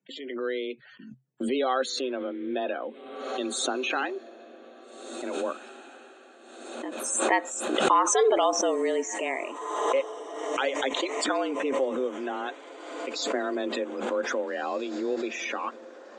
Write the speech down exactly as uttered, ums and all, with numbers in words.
degree V R scene of a meadow in sunshine, and it worked. That's that's awesome, but also really scary. It, I, I keep telling people who have not experimented with virtual reality, you will be shocked